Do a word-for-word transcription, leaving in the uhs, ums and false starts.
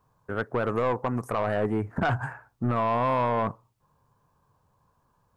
Yo recuerdo cuando trabajé allí. No,